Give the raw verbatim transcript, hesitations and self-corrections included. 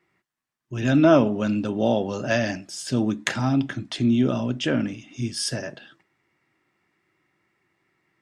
"We don't know when the war will end, so we can't continue our journey," he said.